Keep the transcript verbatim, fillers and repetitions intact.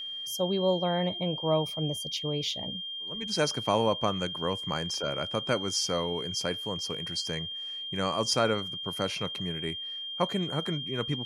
So we will learn and grow from the situation. Let me just ask a follow-up on the growth mindset. I thought that was so insightful and so interesting. You know, outside of the professional community, how can how can you know people